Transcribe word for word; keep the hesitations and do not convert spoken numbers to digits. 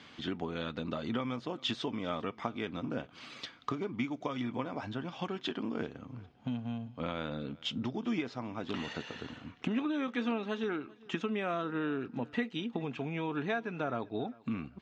를 보여야 된다 이러면서 지소미아를 파기했는데 그게 미국과 일본에 완전히 허를 찌른 거예요. 예, 누구도 예상하지 못했거든요. 김종대 의원께서는 사실 지소미아를 뭐 폐기 혹은 종료를 해야 된다라고 음.